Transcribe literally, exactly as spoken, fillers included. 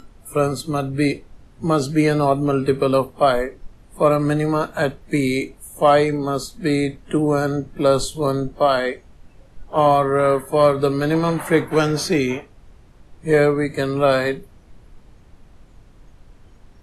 friends, must be, must be an odd multiple of pi. For a minima at P, phi must be two n plus one pi. Or uh, for the minimum frequency, here we can write